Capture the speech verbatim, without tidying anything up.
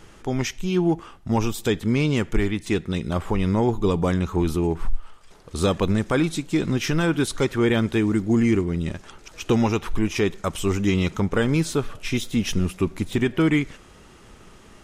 Помощь Киеву может стать менее приоритетной на фоне новых глобальных вызовов. Западные политики начинают искать варианты урегулирования, что может включать обсуждение компромиссов, частичные уступки территорий,